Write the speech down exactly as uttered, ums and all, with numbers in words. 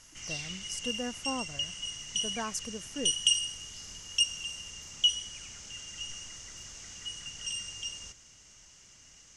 Then stood their father with a basket of fruit.